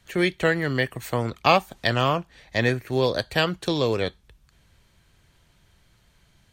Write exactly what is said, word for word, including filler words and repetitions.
To return your microphone off and on, and it will attempt to load it.